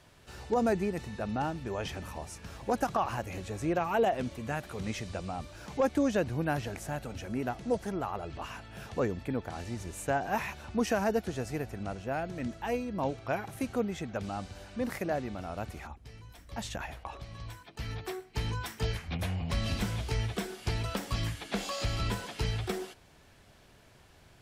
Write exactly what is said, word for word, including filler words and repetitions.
ومدينة الدمام بوجه خاص. وتقع هذه الجزيرة على امتداد كورنيش الدمام، وتوجد هنا جلسات جميلة مطلة على البحر. ويمكنك عزيزي السائح مشاهدة جزيرة المرجان من أي موقع في كورنيش الدمام من خلال منارتها الشاهقة.